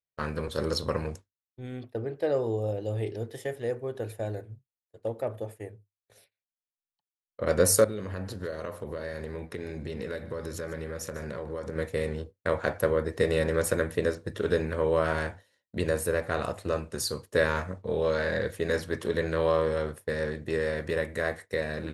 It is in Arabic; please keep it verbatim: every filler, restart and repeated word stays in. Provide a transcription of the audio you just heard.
عند مثلث برمودا. مم. طب انت لو لو هي... لو انت شايف الايه بورتال فعلا، تتوقع بتروح فين؟ وده السؤال اللي محدش بيعرفه بقى، يعني ممكن بينقلك بعد زمني مثلا أو بعد مكاني أو حتى بعد تاني. يعني مثلا في ناس بتقول إن هو بينزلك على أطلانتس وبتاع، وفي ناس بتقول إن هو في- بي- بيرجعك